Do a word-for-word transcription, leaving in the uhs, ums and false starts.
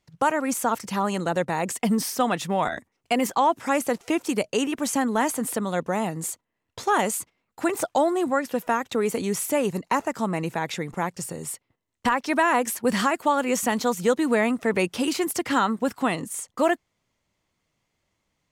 buttery soft Italian leather bags, and so much more. And is all priced at fifty to eighty percent less than similar brands. Plus, Quince only works with factories that use safe and ethical manufacturing practices. Pack your bags with high-quality essentials you'll be wearing for vacations to come with Quince. Go to